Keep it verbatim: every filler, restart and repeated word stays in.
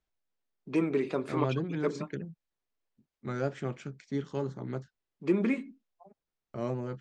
ديمبلي كان في اما ماتشات ديمبلي نفس بيلعبها. الكلام، ما لعبش ماتشات كتير خالص عامة. ديمبلي اه ما